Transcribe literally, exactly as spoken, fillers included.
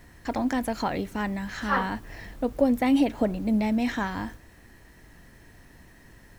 เขาต้องการจะขอรีฟันนะคะรบกวนแจ้งเหตุผลนิดนึงได้ไหมคะ